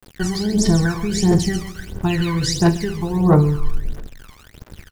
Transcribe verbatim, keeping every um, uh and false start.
Visitors are represented by their respective ballroom.